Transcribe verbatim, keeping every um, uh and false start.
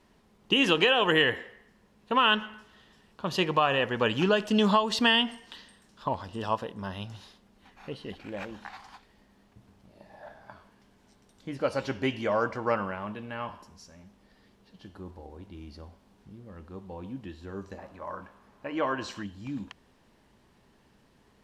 Diesel, get over here. Come on. Come say goodbye to everybody. You like the new house, man? Oh, I love it, man. This is great. Yeah. He's got such a big yard to run around in now. It's insane. Such a good boy, Diesel. You are a good boy. You deserve that yard. That yard is for you.